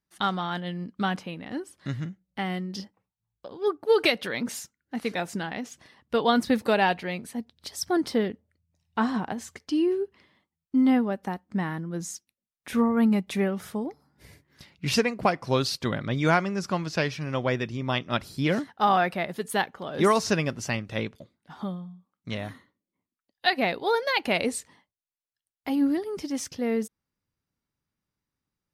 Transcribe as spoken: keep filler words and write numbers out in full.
Armand and Martinez, mm-hmm. and we'll, we'll get drinks. I think that's nice. But once we've got our drinks, I just want to ask, do you know what that man was drawing a drill for? You're sitting quite close to him. Are you having this conversation in a way that he might not hear? Oh, okay. If it's that close. You're all sitting at the same table. Oh. Yeah. Okay. Well, in that case, are you willing to disclose